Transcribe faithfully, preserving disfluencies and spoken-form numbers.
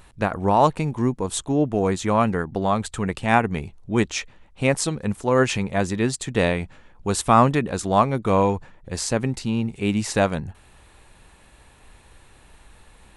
That rollicking group of schoolboys yonder belongs to an academy, which, handsome and flourishing as it is today, was founded as long ago as seventeen eighty-seven.